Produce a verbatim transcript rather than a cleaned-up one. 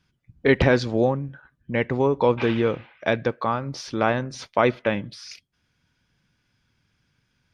It has won Network of the Year at the Cannes Lions five times.